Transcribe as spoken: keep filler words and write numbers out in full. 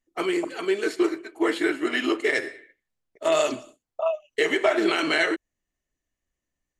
I mean, I mean, let's look at the question. Let's really look at it. Um, everybody's not married.